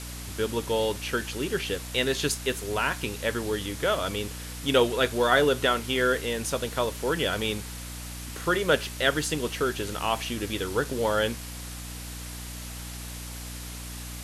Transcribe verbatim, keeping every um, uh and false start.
biblical church leadership, and it's just it's lacking everywhere you go. I mean, you know, like where I live down here in Southern California, I mean, pretty much every single church is an offshoot of either Rick Warren,